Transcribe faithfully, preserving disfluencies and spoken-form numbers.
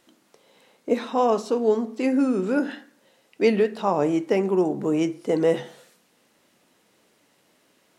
Jeg har så vondt i huvudet. Vil du ta hit en globoid til meg?